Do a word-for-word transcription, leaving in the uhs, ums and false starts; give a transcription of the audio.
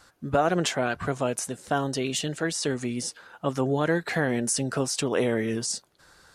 Bottom track provides the foundation for surveys of the water currents in coastal areas.